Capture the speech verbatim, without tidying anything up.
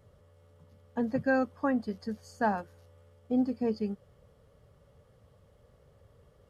And the girl pointed to the south, indicating